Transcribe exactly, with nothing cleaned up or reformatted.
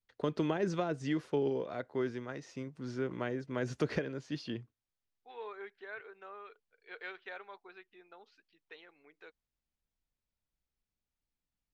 Quanto mais vazio for a coisa e mais simples, mais, mais eu tô querendo assistir. Pô, eu quero. Não, eu, eu quero uma coisa que não se- que tenha muita.